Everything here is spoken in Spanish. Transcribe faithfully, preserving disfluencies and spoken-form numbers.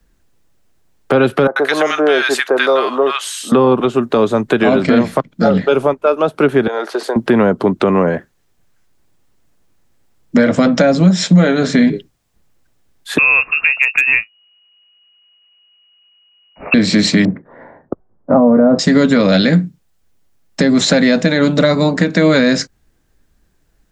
Pero espera que se me olvidó decirte lo- los, los resultados anteriores. Ok, Ver, fa- dale. ver fantasmas prefieren el sesenta y nueve punto nueve. Ver fantasmas, bueno, sí. Sí, Sí, sí, sí. Ahora sigo yo, dale. ¿Te gustaría tener un dragón que te obedezca